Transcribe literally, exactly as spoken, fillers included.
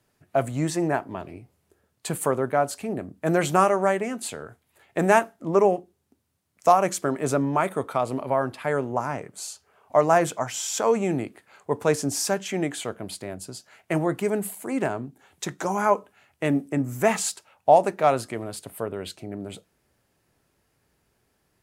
of using that money to further God's kingdom. And there's not a right answer. And that little thought experiment is a microcosm of our entire lives. Our lives are so unique. We're placed in such unique circumstances, and we're given freedom to go out and invest all that God has given us to further His kingdom. There's